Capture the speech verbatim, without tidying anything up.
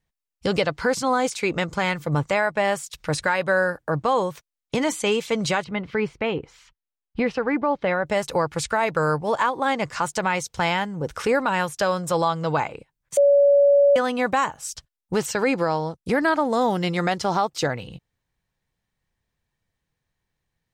You'll get a personalized treatment plan from a therapist, prescriber, or both in a safe and judgment-free space. Your Cerebral therapist or prescriber will outline a customized plan with clear milestones along the way. Feeling your best. With Cerebral, you're not alone in your mental health journey.